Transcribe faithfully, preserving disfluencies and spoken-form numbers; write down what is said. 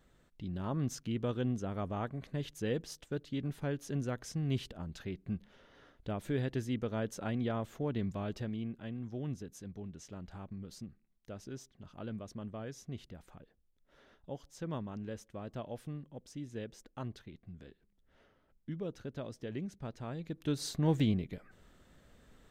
Die Namensgeberin Sarah Wagenknecht selbst wird jedenfalls in Sachsen nicht antreten. Dafür hätte sie bereits ein Jahr vor dem Wahltermin einen Wohnsitz im Bundesland haben müssen. Das ist, nach allem, was man weiß, nicht der Fall. Auch Zimmermann lässt weiter offen, ob sie selbst antreten will. Übertritte aus der Linkspartei gibt es nur wenige.